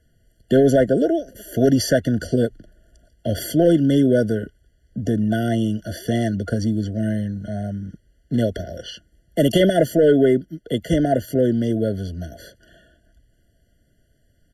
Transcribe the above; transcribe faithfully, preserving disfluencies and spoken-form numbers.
there was like a little forty second clip of Floyd Mayweather denying a fan because he was wearing um, nail polish. And it came out of Floyd Way, it came out of Floyd Mayweather's mouth.